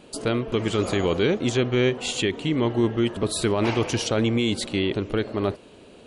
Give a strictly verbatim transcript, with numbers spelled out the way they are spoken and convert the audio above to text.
Dostęp do bieżącej wody i żeby ścieki mogły być odsyłane do oczyszczalni miejskiej. Ten projekt ma na